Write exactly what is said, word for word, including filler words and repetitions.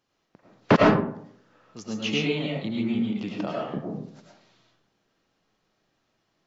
Значение имени Эльдар.